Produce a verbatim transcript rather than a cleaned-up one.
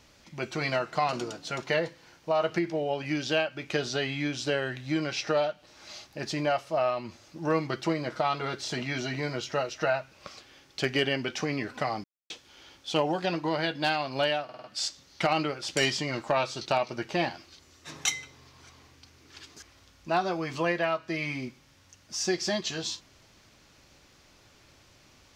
between our conduits, okay? A lot of people will use that because they use their unistrut. It's enough um, room between the conduits to use a unistrut strap to get in between your conduits. So we're going to go ahead now and lay out conduit spacing across the top of the can. Now that we've laid out the six inches,